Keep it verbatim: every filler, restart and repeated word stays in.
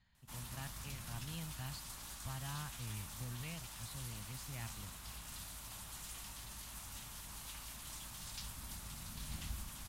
encontrar herramientas para eh, volver caso de desearlo.